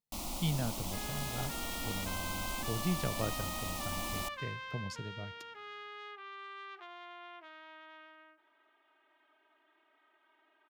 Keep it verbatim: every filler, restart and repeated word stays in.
いいなと思ったのが、このおじいちゃんおばあちゃんとの関係ってともすれば